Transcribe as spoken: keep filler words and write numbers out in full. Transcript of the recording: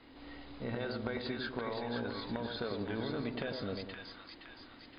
It has a basic scroll, as most of them do. We're going to be testing this